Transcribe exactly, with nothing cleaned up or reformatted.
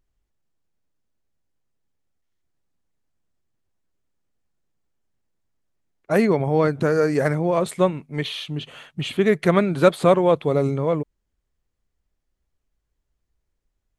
ايوه، ما هو انت يعني هو اصلا مش مش مش فكره كمان ذاب ثروت ولا اللي هو